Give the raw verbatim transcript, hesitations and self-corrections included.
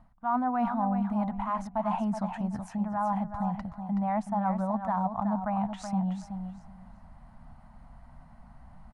But on their way home, they had to pass by the hazel tree that Cinderella had planted, and there sat a little dove on the branch singing.